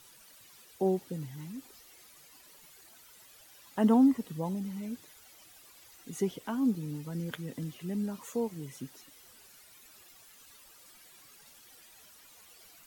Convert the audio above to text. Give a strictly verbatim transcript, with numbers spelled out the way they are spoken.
openheid en ongedwongenheid zich aandienen wanneer je een glimlach voor je ziet.